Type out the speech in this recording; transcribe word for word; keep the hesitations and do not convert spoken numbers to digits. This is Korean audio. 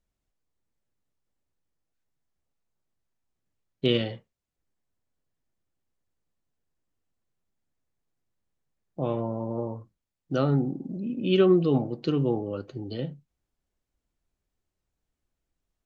예. 어, 난 이- 이름도 못 들어본 것 같은데.